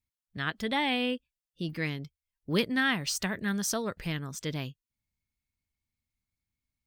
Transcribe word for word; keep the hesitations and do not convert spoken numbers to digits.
Not today, he grinned. Whit and I are starting on the solar panels today.